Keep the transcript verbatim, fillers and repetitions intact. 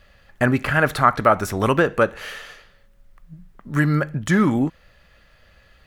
And we kind of talked about this a little bit, but rem- do